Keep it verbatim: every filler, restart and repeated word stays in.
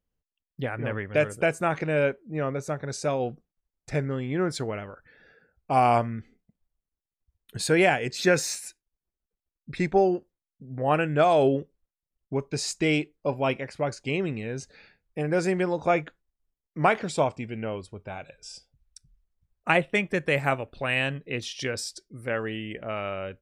Yeah, I've you never know, even that's heard of that's that. not gonna you know that's not gonna sell ten million units or whatever. Um. So yeah, it's just people want to know what the state of like Xbox gaming is, and it doesn't even look like Microsoft even knows what that is. I think that they have a plan. It's just very uh